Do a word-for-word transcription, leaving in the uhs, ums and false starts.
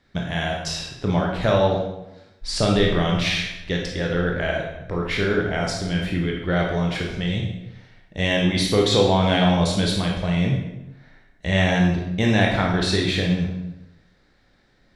at the Markel Sunday brunch get-together at Berkshire, asked him if he would grab lunch with me, and we spoke so long I almost missed my plane. And in that conversation,